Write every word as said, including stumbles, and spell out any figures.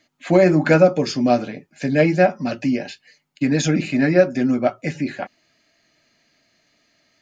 Fue educada por su madre, Zenaida Matías, quien es originaria de Nueva Écija.